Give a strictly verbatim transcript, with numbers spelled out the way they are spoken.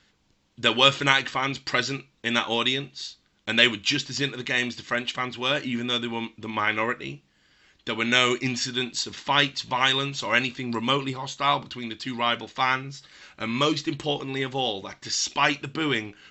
there were Fnatic fans present in that audience, and they were just as into the game as the French fans were, even though they were the minority. There were no incidents of fights, violence, or anything remotely hostile between the two rival fans. And most importantly of all, that despite the booing,